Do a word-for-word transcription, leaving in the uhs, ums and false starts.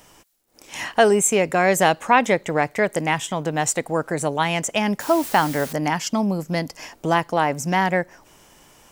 Alicia Garza, project director at the National Domestic Workers Alliance and co-founder of the national movement Black Lives Matter,